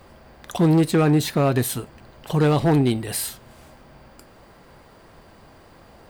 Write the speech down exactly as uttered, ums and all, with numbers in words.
こんにちは、西川です。これは本人です。